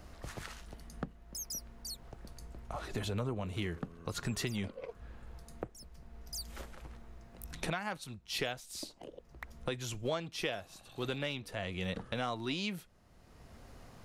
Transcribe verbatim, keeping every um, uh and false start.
Okay, there's another one here. Let's continue. Can I have some chests? Like just one chest with a name tag in it, and I'll leave?